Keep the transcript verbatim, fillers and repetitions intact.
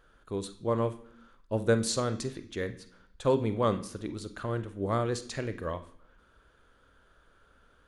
Of course, one of, of them scientific gents told me once that it was a kind of wireless telegraph.